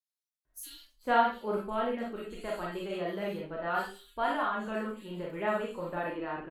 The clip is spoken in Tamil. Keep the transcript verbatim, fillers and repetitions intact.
சாத் ஒரு பாலின குறிப்பிட்ட பண்டிகை அல்ல என்பதால் பல ஆண்களும் இந்த விழாவை கொண்டாடுகிறார்கள்.